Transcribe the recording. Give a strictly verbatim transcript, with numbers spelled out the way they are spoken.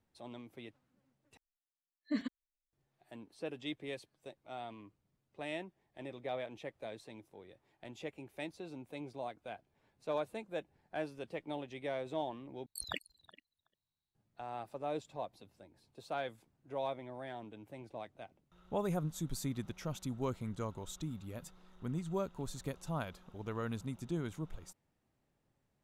on them for your and set a G P S th um, plan, and it'll go out and check those things for you, and checking fences and things like that. So I think that as the technology goes on, we'll uh, for those types of things, to save driving around and things like that. While they haven't superseded the trusty working dog or steed yet, when these workhorses get tired, all their owners need to do is replace them.